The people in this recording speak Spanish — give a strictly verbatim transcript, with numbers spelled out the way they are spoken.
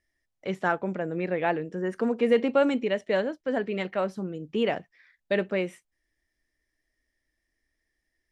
estaba comprando mi regalo. Entonces, como que ese tipo de mentiras piadosas, pues al fin y al cabo son mentiras, pero pues